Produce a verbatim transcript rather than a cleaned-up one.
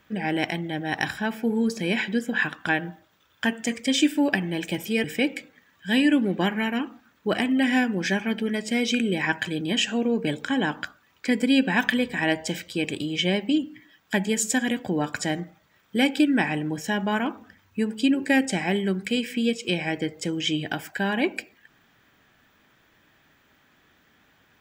على أن ما أخافه سيحدث حقا. قد تكتشف أن الكثير فيك غير مبررة وأنها مجرد نتاج لعقل يشعر بالقلق. تدريب عقلك على التفكير الإيجابي قد يستغرق وقتا، لكن مع المثابرة يمكنك تعلم كيفية إعادة توجيه أفكارك